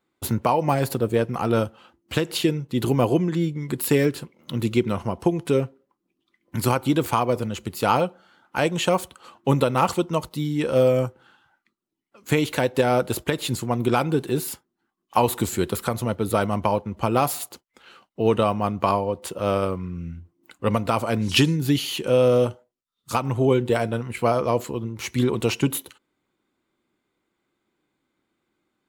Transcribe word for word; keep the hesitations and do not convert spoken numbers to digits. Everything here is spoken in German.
Das ist ein Baumeister, da werden alle Plättchen, die drumherum liegen, gezählt und die geben nochmal Punkte. Und so hat jede Farbe seine Spezialeigenschaft und danach wird noch die äh, Fähigkeit der, des Plättchens, wo man gelandet ist, ausgeführt. Das kann zum Beispiel sein, man baut einen Palast oder man baut ähm, oder man darf einen Djinn sich äh, ranholen, der einen dann im Lauf im Spiel unterstützt.